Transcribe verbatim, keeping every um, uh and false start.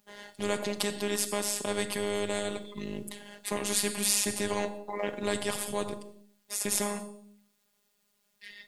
de la conquête de l'espace avec euh, la, la- Enfin, je sais plus si c'était vraiment la, la guerre froide. C'est ça.